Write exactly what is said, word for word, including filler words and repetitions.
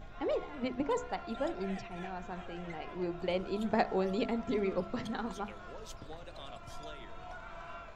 I mean, because like even in China or something, like we'll blend in, but only until we open our mouth.